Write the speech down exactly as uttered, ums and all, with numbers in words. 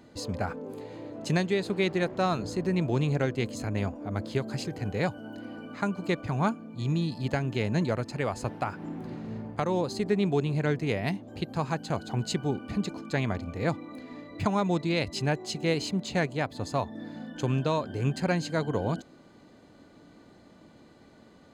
있습니다. 지난주에 소개해드렸던 시드니 모닝 헤럴드의 기사 내용 아마 기억하실 텐데요. 한국의 평화 이미 이 단계에는 여러 차례 왔었다. 바로 시드니 모닝 헤럴드의 피터 하처 정치부 편집국장의 말인데요. 평화 모드에 지나치게 심취하기에 앞서서 좀 더 냉철한 시각으로